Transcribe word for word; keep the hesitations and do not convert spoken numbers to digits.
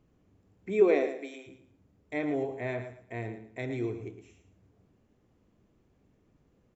P O F B, M O F, and N U H.